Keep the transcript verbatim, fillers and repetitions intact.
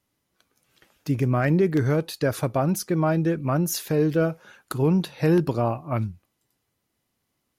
Die Gemeinde gehört der Verbandsgemeinde Mansfelder Grundhellbra an.